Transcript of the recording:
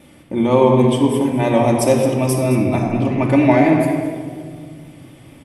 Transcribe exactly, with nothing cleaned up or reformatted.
اللي هو بنشوف احنا لو هنسافر مثلا هنروح مكان معين.